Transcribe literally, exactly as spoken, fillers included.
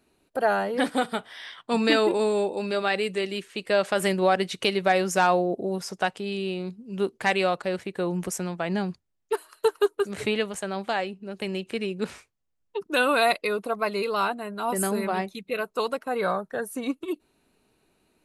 Praia. O meu, o, o meu marido, ele fica fazendo hora de que ele vai usar o, o sotaque do carioca. Eu fico, você não vai, não? Meu filho, você não vai. Não tem nem perigo. Não, é, eu trabalhei lá, né? Você Nossa, não a minha vai. equipe era toda carioca, assim.